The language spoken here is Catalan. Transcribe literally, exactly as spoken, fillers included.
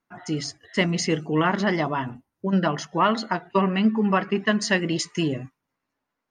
absis semicirculars a llevant, un dels quals actualment convertit en sagristia.